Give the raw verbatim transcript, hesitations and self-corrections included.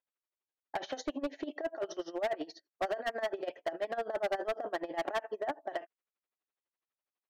Això significa que els usuaris poden anar directament al navegador de manera ràpida per